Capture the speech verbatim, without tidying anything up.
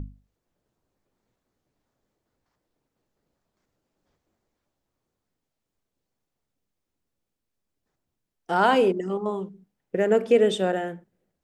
Ay, no, pero no quiero llorar.